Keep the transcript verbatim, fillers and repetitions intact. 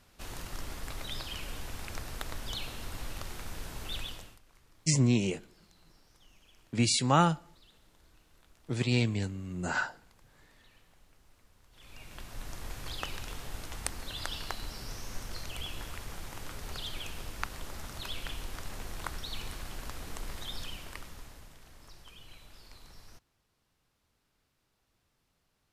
Позднее, весьма временно.